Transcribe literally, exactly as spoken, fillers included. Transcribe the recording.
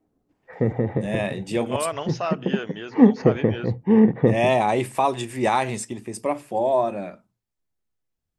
né, de alguns. Oh, não sabia mesmo, não sabia mesmo. É, aí fala de viagens que ele fez pra fora.